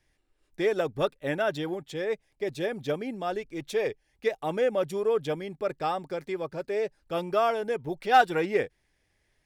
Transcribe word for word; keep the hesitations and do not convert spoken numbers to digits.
તે લગભગ એના જેવું જ છે કે જેમ જમીન માલિક ઇચ્છે કે અમે મજૂરો જમીન પર કામ કરતી વખતે કંગાળ અને ભૂખ્યા જ રહીએ.